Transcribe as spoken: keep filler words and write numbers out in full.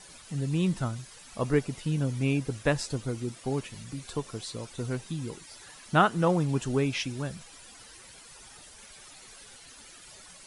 In the meantime, Abricotina made the best of her good fortune, betook herself to her heels, not knowing which way she went.